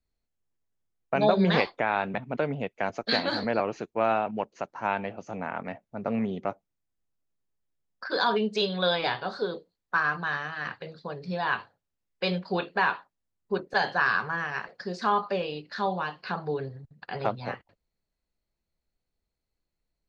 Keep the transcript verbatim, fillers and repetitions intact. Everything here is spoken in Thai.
มันต้องมีงงไหมเหตุการณ์ไหมมันต้องมีเหตุการณ์สักอย่างทำให้เรารู้สึกว่าหมดศรัทธาในศาสนาไหมมันต้องมีปะคือเอาจริงๆเลยอ่ะก็คือป้ามาอะเป็นคนที่แบบเป็นพุทธแบบพุทธจ๋าๆมากอะคือชอบไปเข้าวัดทำบุญอะไรเงี้ยครับผม